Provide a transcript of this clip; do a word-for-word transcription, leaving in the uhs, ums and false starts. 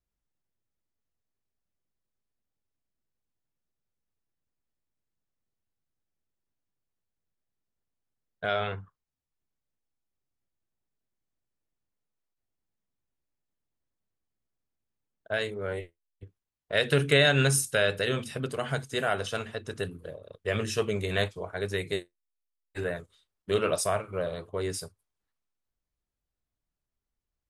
اه. ايوه ايوه. هي تركيا الناس تا- تقريبا بتحب تروحها كتير علشان حته ال... بيعملوا شوبينج هناك وحاجات زي كده يعني. بيقولوا الاسعار آه، كويسه.